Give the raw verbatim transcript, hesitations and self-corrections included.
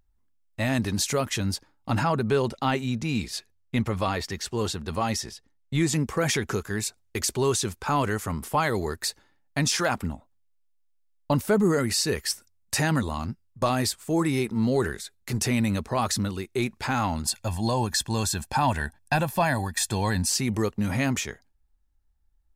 and instructions on how to build I E Ds, improvised explosive devices, using pressure cookers, explosive powder from fireworks, and shrapnel. On February sixth, Tamerlan buys forty-eight mortars containing approximately eight pounds of low-explosive powder at a fireworks store in Seabrook, New Hampshire.